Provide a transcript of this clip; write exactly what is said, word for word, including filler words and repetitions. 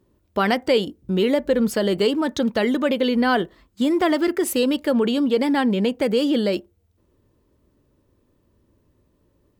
பணத்தை மீளப்பெறும் சலுகை மற்றும் தள்ளுபடிகளினால் இந்த அளவிற்கு சேமிக்க முடியும் என நான் நினைத்ததே இல்லை.